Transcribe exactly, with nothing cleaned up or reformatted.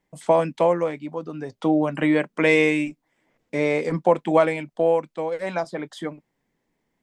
triunfado en todos los equipos donde estuvo, en River Plate, eh, en Portugal, en el Porto, en la selección